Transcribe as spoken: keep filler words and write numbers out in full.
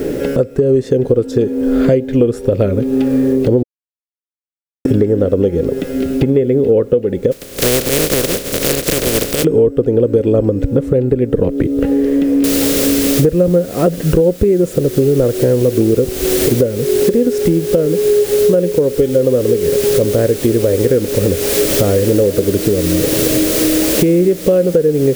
അത്യാവശ്യം കുറച്ച് ഹൈറ്റുള്ളൊരു സ്ഥലമാണ്. അപ്പം ഇല്ലെങ്കിൽ നടന്നു കയറണം, പിന്നെ അല്ലെങ്കിൽ ഓട്ടോ പിടിക്കാം. ഓട്ടോ നിങ്ങളെ ബിർള മന്ദിറിൻ്റെ ഫ്രണ്ടിൽ ഡ്രോപ്പ് ചെയ്യും. ബിർള അത് ഡ്രോപ്പ് ചെയ്ത സ്ഥലത്ത് നിന്ന് നടക്കാനുള്ള ദൂരം ഇതാണ്. ചെറിയൊരു സ്റ്റീപ്പാണ്, എന്നാലും കുഴപ്പമില്ലാണ്ട് നടന്നു കയറാം. കമ്പാരിറ്റീവ് ഭയങ്കര എളുപ്പമാണ് താഴെ നിന്ന് ഓട്ടോ പിടിച്ച് വന്നത്. കേരിയപ്പാട് തന്നെ നിങ്ങൾക്ക്